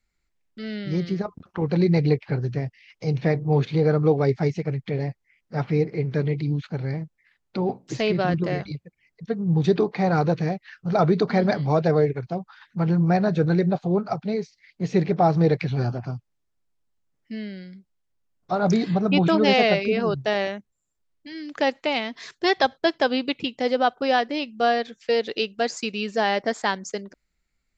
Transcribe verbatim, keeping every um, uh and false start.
ये चीज हम्म। हम टोटली नेग्लेक्ट कर देते हैं. इनफैक्ट मोस्टली अगर हम लोग वाईफाई से कनेक्टेड है या फिर इंटरनेट यूज कर रहे हैं, तो सही इसके थ्रू जो बात है। रेडिएशन, इनफैक्ट मुझे तो खैर आदत है, मतलब अभी तो खैर मैं हम्म। बहुत अवॉइड करता हूँ. मतलब मैं ना जनरली अपना फोन अपने इस, इस सिर के पास में ही रख के सो जाता था. हम्म। और अभी मतलब ये मोस्टली तो लोग है, ऐसा करते ये नहीं है. होता है। हम्म, करते हैं। पर तब तक तभी भी ठीक था, जब आपको याद है एक बार, फिर एक बार सीरीज आया था सैमसंग